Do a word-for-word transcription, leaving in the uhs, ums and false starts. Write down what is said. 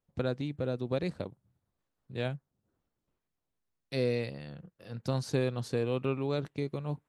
para ti y para tu pareja, ¿ya? Eh, entonces, no sé, el otro lugar que conozco